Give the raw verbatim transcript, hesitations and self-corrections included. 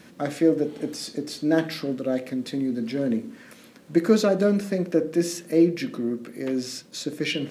I feel that it's it's natural that I continue the journey, because I don't think that this age group is sufficient